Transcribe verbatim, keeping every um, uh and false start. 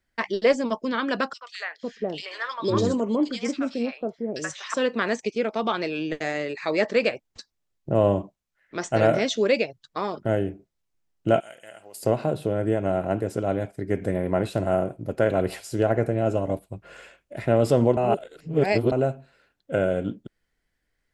لأ، لازم أكون عاملة backup plan backup plan لإن أنا ما لإن أضمنش أنا ما الظروف أضمنش ممكن الظروف يحصل ممكن فيها يحصل فيها إيه، بس إيه. حصلت مع ناس كتيرة طبعًا ال الحاويات رجعت. آه، ما أنا استلمهاش ورجعت، آه. أيوه. لأ، هو الصراحة الشغلانة دي أنا عندي أسئلة عليها كتير جدًا، يعني معلش أنا باتّقل عليكِ بس في حاجة تانية عايز أعرفها. إحنا مثلًا برضه على آآ